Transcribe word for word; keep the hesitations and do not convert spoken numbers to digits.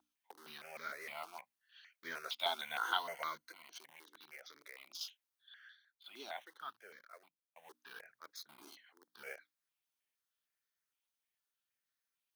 You know that, yeah, I'm not really understanding that. However, I'll do it if it means we can get some gains. So yeah, I think I'd do it. I would, I would do it. Absolutely, I would do it.